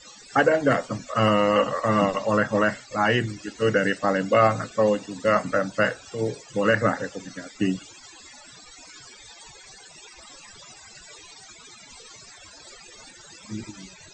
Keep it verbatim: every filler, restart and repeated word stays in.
ada nggak uh, uh, oleh-oleh lain gitu dari Palembang atau juga pempek itu bolehlah rekomendasi. Hmm.